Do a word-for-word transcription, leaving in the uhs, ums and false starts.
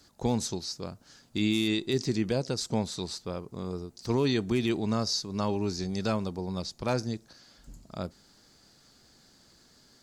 консульства. И эти ребята с консульства, трое были у нас в Наврузе, недавно был у нас праздник.